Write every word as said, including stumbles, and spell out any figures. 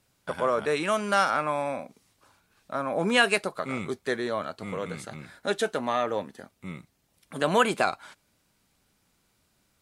ところでいろんなあのあのお土産とかが売ってるようなところでさ、ちょっと回ろうみたいな。で森田